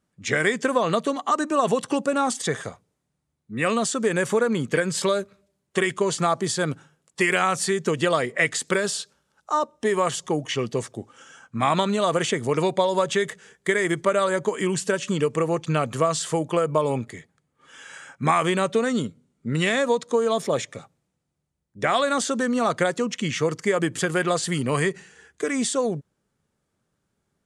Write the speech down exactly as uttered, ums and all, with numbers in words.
Jerry trval na tom, aby byla odklopená střecha. Měl na sobě neforemný trencle, triko s nápisem Tyráci to dělají express a pivařskou kšiltovku. Máma měla vršek od opalovaček, který vypadal jako ilustrační doprovod na dva sfouklé balónky. Má vina to není. Mě odkojila flaška. Dále na sobě měla kratoučký šortky, aby předvedla svý nohy, který jsou